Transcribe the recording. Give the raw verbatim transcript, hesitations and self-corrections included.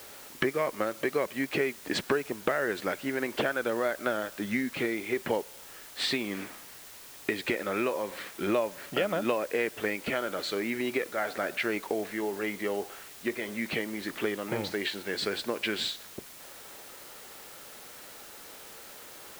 Big up, man, big up. U K is breaking barriers. Like, even in Canada right now, the U K hip-hop scene is getting a lot of love, yeah, and man. a lot of airplay in Canada. So even you get guys like Drake, O V O, Radio, you're getting U K music played on mm. them stations there. So it's not just